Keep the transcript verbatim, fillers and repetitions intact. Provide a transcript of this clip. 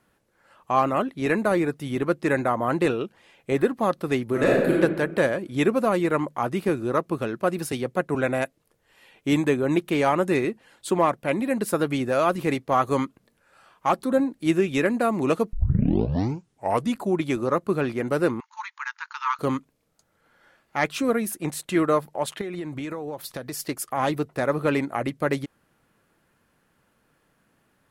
ஆனால் இரண்டாயிரத்தி இருபத்தி இரண்டாம் ஆண்டில் எதிர்பார்த்ததை விட கிட்டத்தட்ட இருபதாயிரம் அதிக இறப்புகள் பதிவு செய்யப்பட்டுள்ளன. இந்த எண்ணிக்கையானது சுமார் பன்னிரண்டு சதவீத அதிகரிப்பாகும். அத்துடன் இது இரண்டாம் உலக அதிகூடிய இறப்புகள் என்பதும் குறிப்பிடத்தக்கதாகும். ஆக்சுவரிஸ் institute of Australian bureau of statistics ஆய்வு தரவுகளின் அடிப்படையில்